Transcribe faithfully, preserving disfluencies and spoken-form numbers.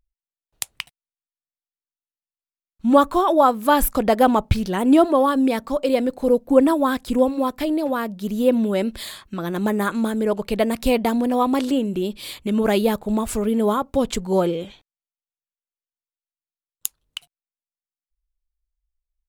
Mwako wa Vasco da Gama Pillar ni omwe wa miako iria mikuru kuona wakirwo mwaka-ini wa ngiri imwe magana mana ma mirongo kenda na kenda mwena wa Malindi ni muraia kuma bũrũri-inĩ wa Portugal.